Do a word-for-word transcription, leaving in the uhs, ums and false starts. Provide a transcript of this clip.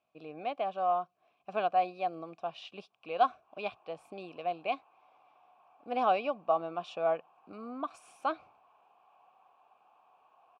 i livet mitt. Jeg, er så, jeg føler at jeg er gjennom tvers lykkelig da, og hjertet smiler veldig. Men jeg har jo jobbet med meg selv masse.